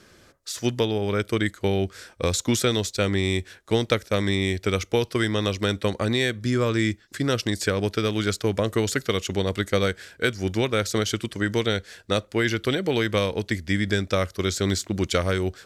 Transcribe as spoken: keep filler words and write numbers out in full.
s futbalovou retorikou, skúsenosťami, kontaktami, teda športovým manažmentom a nie bývalí finančníci alebo teda ľudia z toho bankového sektora, čo bol napríklad aj Ed Woodward. A ja som ešte tuto výborne nadpojiť, že to nebolo iba o tých dividendách, ktoré si oni z klubu ťahajú.